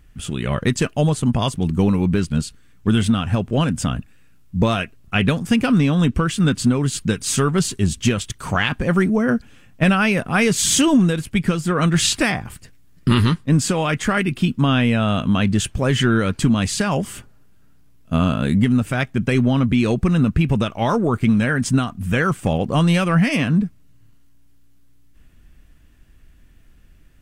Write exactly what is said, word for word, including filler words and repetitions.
absolutely are. It's almost impossible to go into a business where there's not help wanted sign. But I don't think I'm the only person that's noticed that service is just crap everywhere. And I I assume that it's because they're understaffed. Mm-hmm. And so I try to keep my uh, my displeasure uh, to myself, uh, given the fact that they want to be open and the people that are working there, it's not their fault. On the other hand,